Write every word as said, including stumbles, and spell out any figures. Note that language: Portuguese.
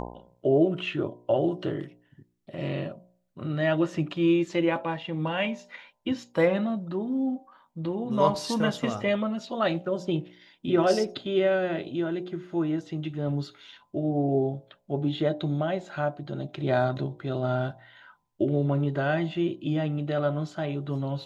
out, outer, é né, algo assim que seria a parte mais externa do, do Do nosso nosso sistema né, solar. sistema né, solar. Então, assim, e olha Isso. que é, e olha que foi assim, digamos, o objeto mais rápido, né, criado pela humanidade e ainda ela não saiu do nosso